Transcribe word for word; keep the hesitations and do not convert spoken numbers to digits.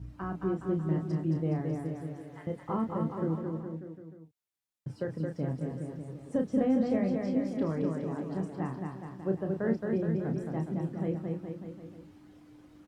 obviously meant to be theirs, and it's often through circumstances. So today I'm sharing two stories about just that, with the first being from Stephanie Clayton.